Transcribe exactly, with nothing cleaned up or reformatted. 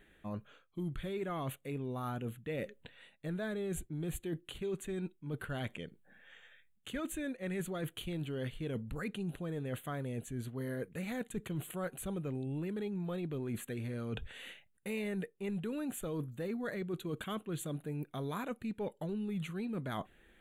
who paid off a lot of debt, and that is Mister Kilton McCracken. Kilton and his wife Kendra hit a breaking point in their finances where they had to confront some of the limiting money beliefs they held. And in doing so, they were able to accomplish something a lot of people only dream about.